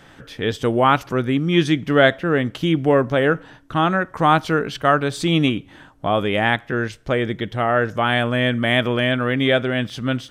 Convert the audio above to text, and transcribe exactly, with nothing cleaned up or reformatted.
is to watch for the music director and keyboard player Connor Kratzer-Scartassini, while the actors play the guitars, violin, mandolin, or any other instruments